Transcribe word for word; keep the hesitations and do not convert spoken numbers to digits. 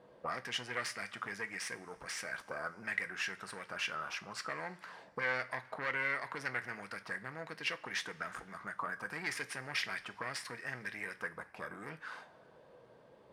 és azért azt látjuk, hogy az egész Európa szerte megerősödött az oltás ellenes mozgalom, akkor, akkor az emberek nem oltatják be magukat, és akkor is többen fognak meghalni. Tehát egész egyszerűen most látjuk azt, hogy emberi életekbe kerül,